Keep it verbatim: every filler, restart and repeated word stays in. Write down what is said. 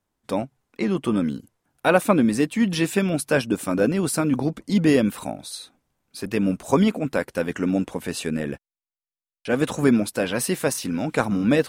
temps et d'autonomie. À la fin de mes études, j'ai fait mon stage de fin d'année au sein du groupe I B M France. C'était mon premier contact avec le monde professionnel. J'avais trouvé mon stage assez facilement car mon maître